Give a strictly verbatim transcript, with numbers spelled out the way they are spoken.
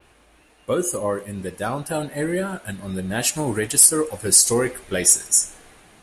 Both are in the downtown area and on the National Register of Historic Places.